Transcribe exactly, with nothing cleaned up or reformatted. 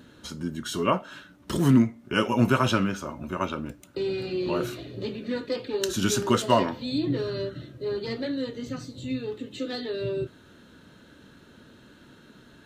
cette déduction-là, prouve-nous. On verra jamais ça, on verra jamais. Et bref. Des bibliothèques... Si je sais de quoi je parle. Hein. Il euh, euh, y a même des instituts culturels... Euh...